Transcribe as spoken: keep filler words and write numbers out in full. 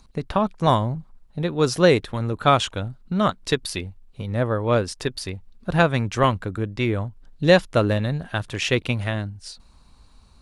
They talked long, and it was late when Lukashka, not tipsy, he never was tipsy, but having drunk a good deal, left Olenin after shaking hands.